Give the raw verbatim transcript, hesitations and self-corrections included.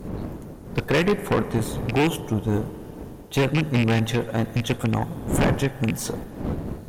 The credit for this goes to the German inventor and entrepreneur Friedrich Münzer.